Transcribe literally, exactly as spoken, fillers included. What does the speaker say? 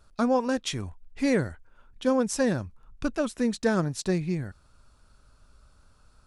I won't let you. Here, Joe and Sam, put those things down and stay here.